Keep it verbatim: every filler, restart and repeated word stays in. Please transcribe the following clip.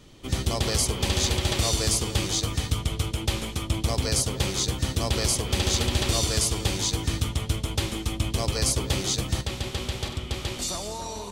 Nova solution, nova solution, nova solution, nova solution, nova solution, nova solution.